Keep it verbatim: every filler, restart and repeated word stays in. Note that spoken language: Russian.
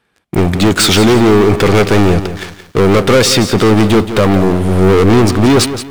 где, к сожалению, интернета нет. На трассе, которая ведет там в Минск-Брест,